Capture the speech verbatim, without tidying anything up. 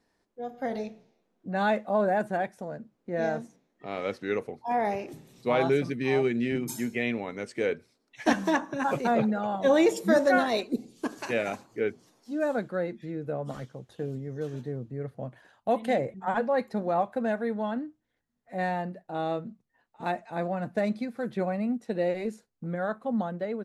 Real pretty. Nice. Oh, that's excellent. Yes. Yeah. Oh, that's beautiful. All right. So awesome. I lose a view and you you gain one. That's good. I know. At least for you the got, night. Yeah, good. You have a great view though, Michael, too. You really do. A beautiful one. Okay, I'd like to welcome everyone. And um, I, I want to thank you for joining today's Miracle Monday with